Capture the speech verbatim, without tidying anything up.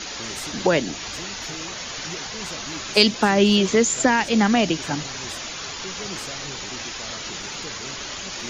Bueno, el país está en América.